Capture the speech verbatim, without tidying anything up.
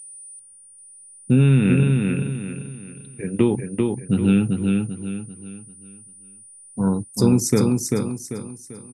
嗯，原路，原路，嗯哼，嗯哼，嗯哼，嗯，棕色，棕色，